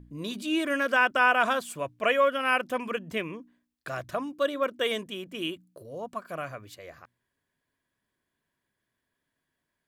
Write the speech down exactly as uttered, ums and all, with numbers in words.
निजीऋणदातारः स्वप्रयोजनार्थं वृद्धिं कथं परिवर्तयन्ति इति कोपकरः विषयः।